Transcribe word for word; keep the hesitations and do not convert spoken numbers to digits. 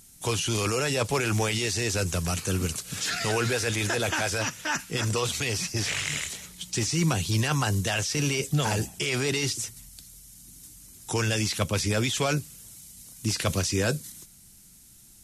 con su dolor allá por el muelle ese de Santa Marta, Alberto. No vuelve a salir de la casa en dos meses. ¿Usted se imagina mandársele no. al Everest con la discapacidad visual? Discapacidad